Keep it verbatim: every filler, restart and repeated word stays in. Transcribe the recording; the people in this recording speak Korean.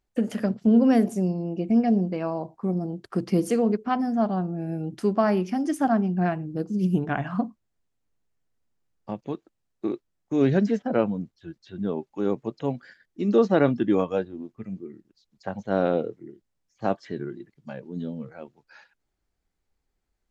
근데 잠깐 궁금해진 게 생겼는데요. 그러면 그 돼지고기 파는 사람은 두바이 현지 사람인가요? 아니면 외국인인가요? 아, 보, 그, 그 현지 사람은 저- 전혀 없고요. 보통 인도 사람들이 와가지고 그런 걸 장사를 사업체를 이렇게 많이 운영을 하고